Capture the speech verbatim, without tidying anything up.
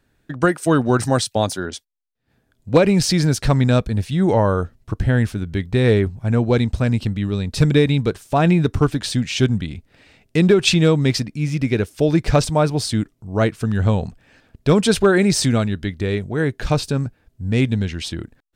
Quick break for a word from our sponsors. Wedding season is coming up, and if you are preparing for the big day, I know wedding planning can be really intimidating, but finding the perfect suit shouldn't be. Indochino makes it easy to get a fully customizable suit right from your home. Don't just wear any suit on your big day, wear a custom made-to-measure suit.